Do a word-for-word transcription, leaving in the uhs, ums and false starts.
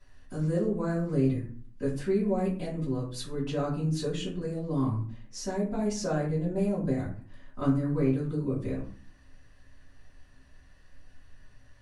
A little while later, the three white envelopes were jogging sociably along, side by side in a mailbag, on their way to Louisville.